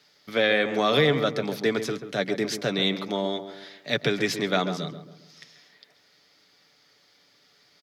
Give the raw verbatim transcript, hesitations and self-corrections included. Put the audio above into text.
ומוארים, ואתם עובדים אצל תאגידים סתניים כמו אפל, דיסני ואמזון.